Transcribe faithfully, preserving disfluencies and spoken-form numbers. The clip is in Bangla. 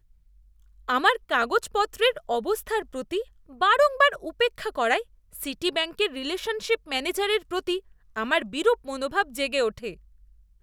আমার কাগজপত্রের অবস্থার প্রতি বারংবার উপেক্ষা করায় সিটিব্যাঙ্কের রিলেশনশিপ ম্যানেজারের প্রতি আমার বিরূপ মনোভাব জেগে ওঠে।